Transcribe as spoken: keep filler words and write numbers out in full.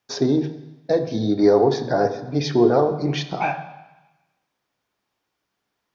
Ṣṣif ad d-yili usenɛet n yisura imecṭaḥ.